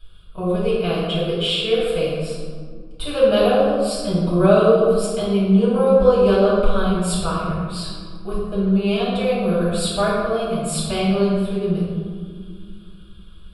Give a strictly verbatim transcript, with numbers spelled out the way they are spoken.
over the edge of its sheer face, to the meadows and groves and innumerable yellow pine spires, with the meandering river sparkling and spangling through the middle.